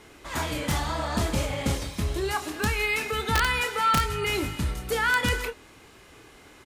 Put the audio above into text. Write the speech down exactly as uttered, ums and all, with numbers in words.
الحبيب غايب عني تارك